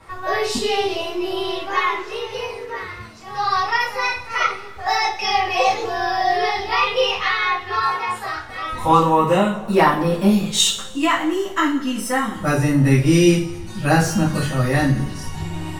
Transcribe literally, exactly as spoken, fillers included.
خانواده یعنی عشق، یعنی انگیزه و زندگی رسم خوشایندی است.